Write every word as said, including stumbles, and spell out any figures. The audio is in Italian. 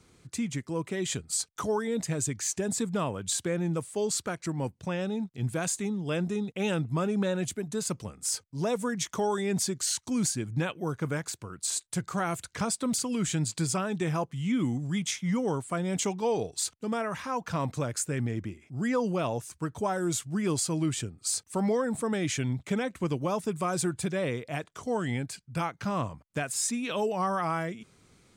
strategic locations. Corient has extensive knowledge spanning the full spectrum of planning, investing, lending, and money management disciplines. Leverage Corient's exclusive network of experts to craft custom solutions designed to help you reach your financial goals, no matter how complex they may be. Real wealth requires real solutions. For more information, connect with a wealth advisor today at corient dot com. That's C O R I